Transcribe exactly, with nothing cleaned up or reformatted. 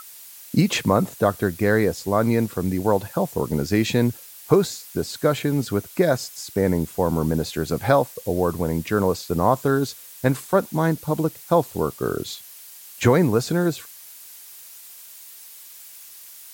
Each month, Doctor Gary Aslanyan from the World Health Organization hosts discussions with guests spanning former ministers of health, award-winning journalists and authors, and frontline public health workers. Join listeners